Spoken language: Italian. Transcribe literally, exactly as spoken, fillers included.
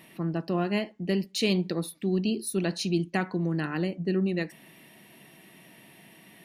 fondatore del Centro Studi sulla Civiltà Comunale dell'Università